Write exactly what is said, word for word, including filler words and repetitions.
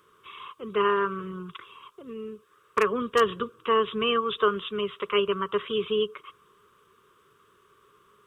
de preguntes, dubtes meus, doncs més de caire metafísic.